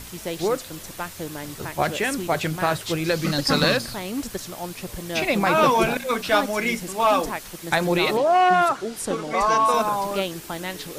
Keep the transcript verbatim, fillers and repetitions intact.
Facem, facem tascurile, bineînțeles. Cine-i mai tăcut? Aoleu, ce-a murit, wow! Ai murit?